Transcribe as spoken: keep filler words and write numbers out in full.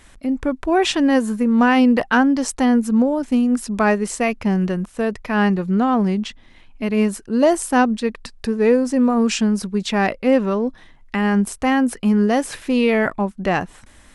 In proportion as the mind understands more things by the second and third kind of knowledge, it is less subject to those emotions which are evil and stands in less fear of death.